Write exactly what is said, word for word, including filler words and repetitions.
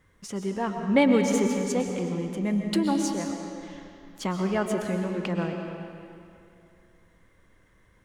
Ça débarque. Même au dix-septième siècle, elles en étaient même tenancières. Tiens, regarde cette réunion de cabaret.